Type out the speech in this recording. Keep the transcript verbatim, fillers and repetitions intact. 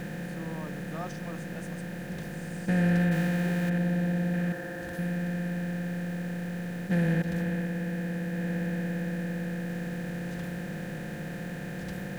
da schon mal das erste, was